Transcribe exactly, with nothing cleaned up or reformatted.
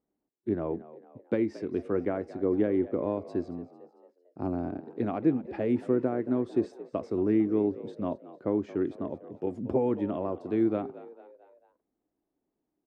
you know, basically for a guy to go, yeah, you've got autism. And, uh, you know, I didn't pay for a diagnosis. That's illegal. It's not kosher. It's not above board. You're not allowed to do that.